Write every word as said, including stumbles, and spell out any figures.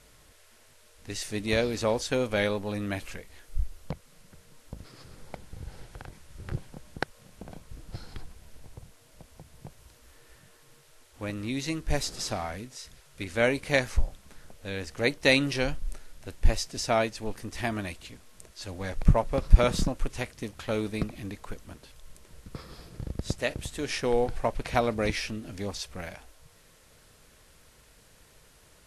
This video is also available in metric. When using pesticides, be very careful. There is great danger that pesticides will contaminate you, so wear proper personal protective clothing and equipment. Steps to assure proper calibration of your sprayer.